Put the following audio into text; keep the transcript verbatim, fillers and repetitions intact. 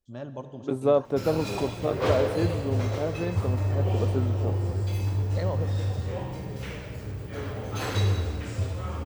شمال برضه مش هتكون بالظبط، محتاج تاخد كورسات بقى سيلز ومش عارف ايه، انت مش محتاج تبقى سيلز شاطر. ايوه